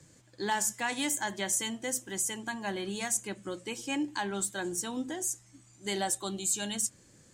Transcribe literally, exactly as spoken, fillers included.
Las calles adyacentes presentan galerías que protegen a los transeúntes de las condiciones